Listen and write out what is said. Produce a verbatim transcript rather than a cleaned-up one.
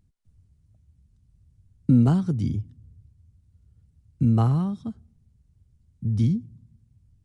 Mardi. Mardi.